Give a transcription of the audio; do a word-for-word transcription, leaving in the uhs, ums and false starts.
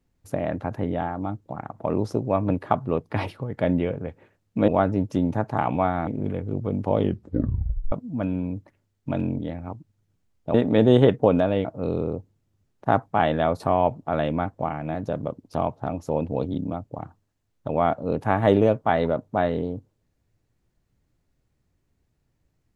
แสนพัทยามากกว่าเพราะรู้สึกว่ามันขับรถไกลกว่ากันเยอะเลยไม่ว่าจริงๆถ้าถามว่าอือเลยคือเป็นเพราะแบบมันมันอย่างเงี้ยครับแต่ไม่ไม่ได้เหตุผลอะไรเออถ้าไปแล้วชอบอะไรมากกว่านะจะแบบชอบทางโซนหัวหินมากกว่าแต่ว่าเออถ้าให้เลือกไปแบบไป